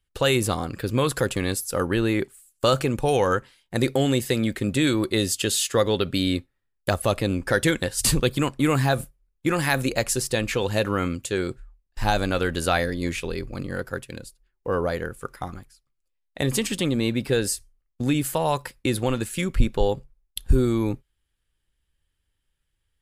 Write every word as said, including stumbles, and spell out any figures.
plays on, because most cartoonists are really fucking poor, and the only thing you can do is just struggle to be a fucking cartoonist. Like you don't you don't have you don't have the existential headroom to have another desire usually when you're a cartoonist or a writer for comics. And it's interesting to me because Lee Falk is one of the few people who